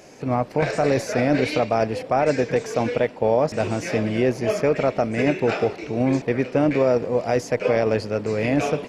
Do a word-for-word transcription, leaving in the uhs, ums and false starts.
Continuar fortalecendo os trabalhos para a detecção precoce da hanseníase e seu tratamento oportuno, evitando a, as sequelas da doença.